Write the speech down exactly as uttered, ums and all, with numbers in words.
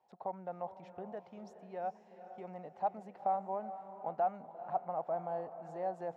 Zu kommen dann noch die Sprinterteams, die ja hier um den Etappensieg fahren wollen. Und dann hat man auf einmal sehr, sehr